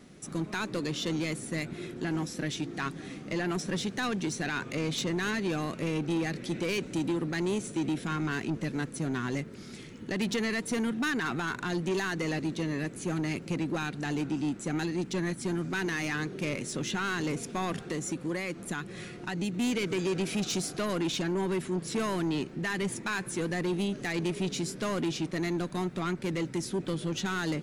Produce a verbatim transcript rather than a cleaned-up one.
Scontato che scegliesse la nostra città e la nostra città oggi sarà eh, scenario eh, di architetti, di urbanisti di fama internazionale. La rigenerazione urbana va al di là della rigenerazione che riguarda l'edilizia, ma la rigenerazione urbana è anche sociale, sport, sicurezza, adibire degli edifici storici a nuove funzioni, dare spazio, dare vita a edifici storici tenendo conto anche del tessuto sociale